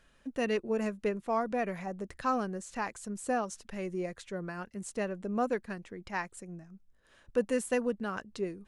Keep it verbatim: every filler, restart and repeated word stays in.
that it would have been far better had the colonists taxed themselves to pay the extra amount instead of the mother country taxing them. But this they would not do.